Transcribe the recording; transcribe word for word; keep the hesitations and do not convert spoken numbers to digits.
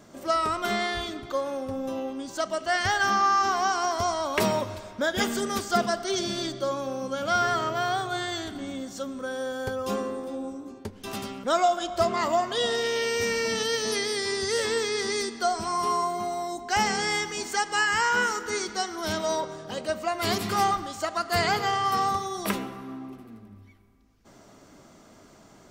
Flamenco, mi zapatero, me dio unos zapatitos del ala de mi sombrero. No lo he visto más bonito que mi zapatito nuevo. Ay, que flamenco, mi zapatero.